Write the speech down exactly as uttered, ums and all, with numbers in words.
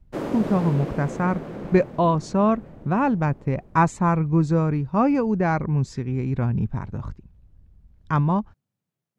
کوتاه و مختصر به آثار و البته اثرگذاری‌های او در موسیقی ایرانی پرداختیم. اما